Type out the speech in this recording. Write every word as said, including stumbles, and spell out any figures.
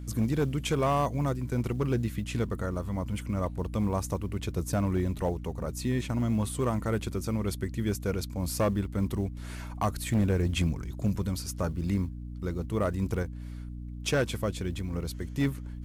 zgândire duce la una dintre întrebările dificile pe care le avem atunci când ne raportăm la statutul cetățeanului într-o autocrație, și anume măsura în care cetățeanul respectiv este responsabil pentru acțiunile regimului. Cum putem să stabilim legătura dintre ceea ce face regimul respectiv